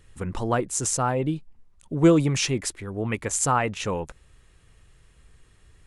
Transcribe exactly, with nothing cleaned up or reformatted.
In polite society, William Shakespeare will make a sideshow of